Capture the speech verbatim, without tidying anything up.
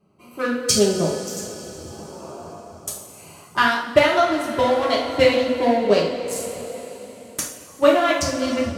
Fruit tingles. Uh, Bella was born at thirty-four weeks. When I delivered